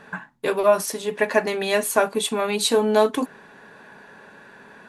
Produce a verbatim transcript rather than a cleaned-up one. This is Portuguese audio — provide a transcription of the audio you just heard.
Eu gosto de ir pra academia, só que ultimamente eu não tô